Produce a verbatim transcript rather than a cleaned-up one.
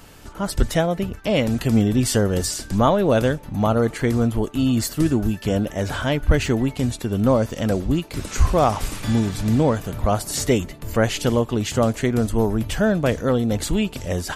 hospitality, and community service. Maui weather. Moderate trade winds will ease through the weekend as high pressure weakens to the north and a weak trough moves north across the state. Fresh to locally strong trade winds will return by early next week as